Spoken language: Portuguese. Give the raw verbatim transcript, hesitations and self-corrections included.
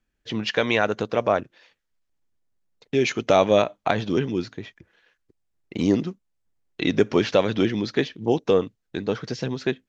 ritmo de caminhada até o trabalho. Eu escutava as duas músicas indo e depois escutava as duas músicas voltando. Então eu escutei essas músicas